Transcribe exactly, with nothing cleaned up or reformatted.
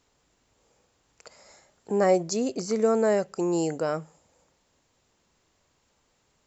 найди зеленая книга